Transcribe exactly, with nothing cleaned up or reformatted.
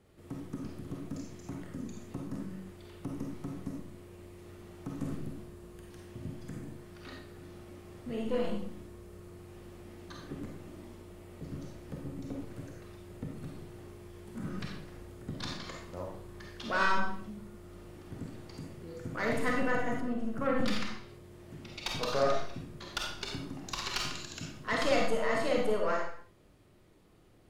没对。Wow. Are you happy about that recording? Okay. Actually, I did. Actually, I did what?